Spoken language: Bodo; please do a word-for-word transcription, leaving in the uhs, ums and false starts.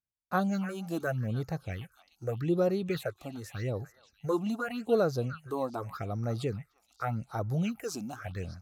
आं आंनि गोदान न'नि थाखाय मोब्लिबारि बेसादफोरनि सायाव मोब्लिबारि गलाजों दर-दाम खालामनायजों आं आबुङै गोजोननो हादों।